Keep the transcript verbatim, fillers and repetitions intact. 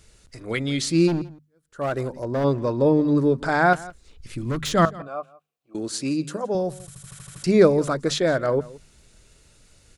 And when you see me trotting along the lone little path, if you look sharp enough, you will see trouble steals like a shadow.